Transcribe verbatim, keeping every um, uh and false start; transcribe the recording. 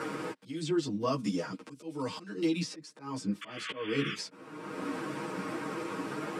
Users love the app with over one hundred eighty-six thousand five-star ratings.